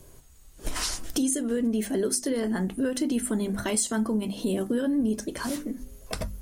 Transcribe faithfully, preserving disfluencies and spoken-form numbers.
Diese würden die Verluste der Landwirte, die von den Preisschwankungen herrühren, niedrig halten.